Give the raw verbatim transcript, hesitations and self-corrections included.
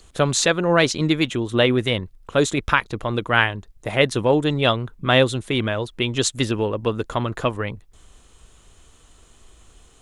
Some seven or eight individuals lay within, closely packed upon the ground, the heads of old and young, males and females, being just visible above the common covering.